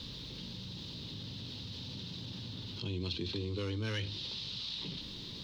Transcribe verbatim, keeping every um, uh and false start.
Oh, you must be feeling very merry.